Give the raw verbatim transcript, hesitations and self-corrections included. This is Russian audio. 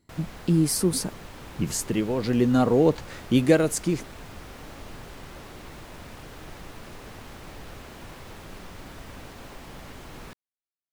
Иисуса. И встревожили народ, и городских